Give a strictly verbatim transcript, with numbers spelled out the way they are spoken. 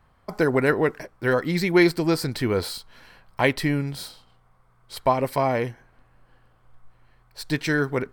out there, whatever, what, there are easy ways to listen to us. iTunes, Spotify, Stitcher, what,